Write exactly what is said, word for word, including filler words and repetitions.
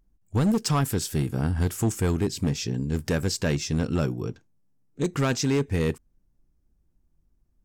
When the typhus fever had fulfilled its mission of devastation at Lowood, it gradually appeared